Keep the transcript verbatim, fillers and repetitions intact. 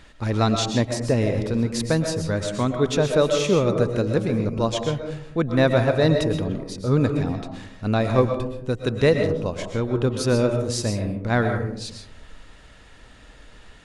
I lunched next day at an expensive restaurant which I felt sure that the living Laploshka would never have entered on his own account, and I hoped that the dead Laploshka would observe the same barriers.